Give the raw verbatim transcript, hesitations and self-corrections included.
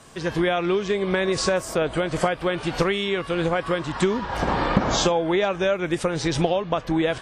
Is that we are losing many sets, uh, twenty-five twenty-three or twenty-five twenty-two, so we are there, the difference is small, but we have